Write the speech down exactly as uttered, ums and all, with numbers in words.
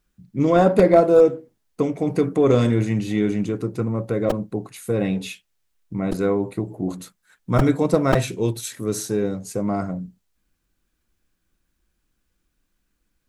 Não é a pegada tão contemporânea hoje em dia. Hoje em dia eu tô tendo uma pegada um pouco diferente, mas é o que eu curto. Mas me conta mais outros que você se amarra.